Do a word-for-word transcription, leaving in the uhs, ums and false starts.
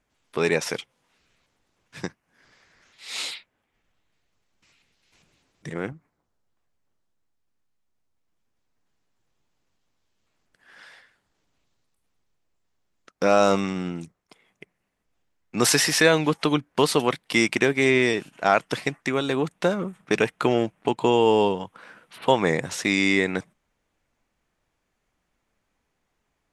Podría ser. Dime. Am, no sé si sea un gusto culposo porque creo que a harta gente igual le gusta, pero es como un poco fome, así en...